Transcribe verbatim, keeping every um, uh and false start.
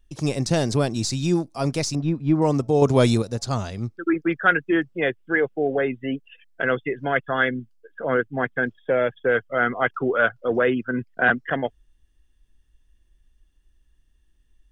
Taking it in turns, weren't you? So you, I'm guessing you, you were on the board, were you, at the time? So we, we kind of did, you know, three or four waves each. And obviously it's my time, it's my turn to surf. So um, I'd caught a, a wave and um, come off